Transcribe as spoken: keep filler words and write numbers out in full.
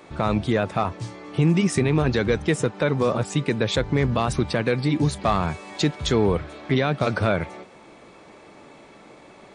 काम किया था। हिंदी सिनेमा जगत के सत्तर व अस्सी के दशक में बासु चटर्जी उस पार, चितचोर, पिया का घर,